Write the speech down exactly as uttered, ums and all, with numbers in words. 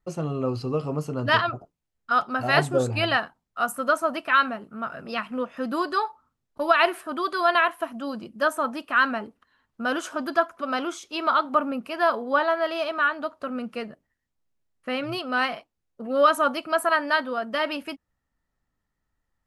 مثلا لو صداقة مثلا لا م- تبقى اه ما فيهاش عدى ولا حاجة. مشكلة، اصل ده صديق عمل، ما يعني حدوده، هو عارف حدوده وانا عارفة حدودي، ده صديق عمل، ملوش حدود اكتر، ملوش قيمة اكبر من كده، ولا انا ليا قيمة عنده اكتر من كده. فاهمني؟ ما هو صديق مثلا ندوة ده بيفيد